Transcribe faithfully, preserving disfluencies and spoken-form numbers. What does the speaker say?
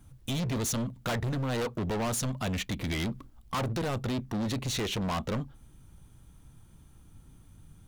ഈ ദിവസം കഠിനമായ ഉപവാസം അനുഷ്ഠിക്കുകയും അർദ്ധരാത്രി പൂജയ്ക്ക് ശേഷം മാത്രം